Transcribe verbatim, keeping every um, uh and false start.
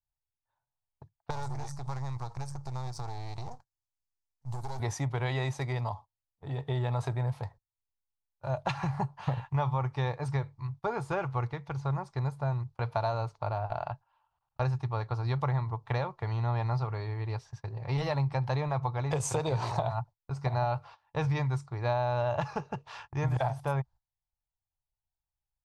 Pero crees que, por ejemplo, ¿crees que tu novio sobreviviría? Yo creo que sí, pero ella dice que no. Ella, ella no se tiene fe. Ah, no, porque es que mm, puede ser, porque hay personas que no están preparadas para, para ese tipo de cosas. Yo, por ejemplo, creo que mi novia no sobreviviría si se llega. Y a ella le encantaría un ¿En apocalipsis, pero es que serio? ella no. Es que no, es bien descuidada, bien Ya. despistada.